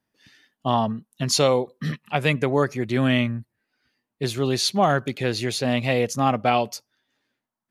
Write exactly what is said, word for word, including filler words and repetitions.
Um, and so I think the work you're doing is really smart because you're saying, hey, it's not about